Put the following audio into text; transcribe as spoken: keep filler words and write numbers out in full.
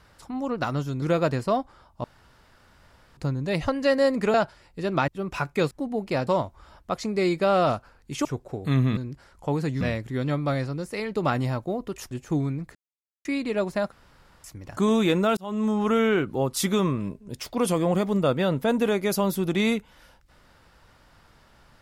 선물을 나눠준 누라가 돼서 어, 붙었는데 현재는 그러나 예전 많이 좀 바뀌어서 꾸보기하더 박싱데이가 쇼 좋고 음흠. 거기서 유, 네, 그리고 연연방에서는 세일도 많이 하고 또 좋은 휴일이라고 생각합니다. 그 옛날 선물을 뭐 지금 축구로 적용을 해본다면 팬들에게 선수들이